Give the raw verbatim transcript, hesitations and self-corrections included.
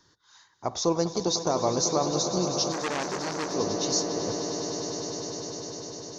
Absolventi dostávali slavnostní ruční vojáky na diplom čistě.